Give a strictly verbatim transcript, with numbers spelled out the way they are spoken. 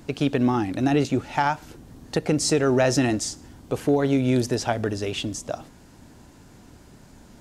to keep in mind, and that is you have to consider resonance before you use this hybridization stuff.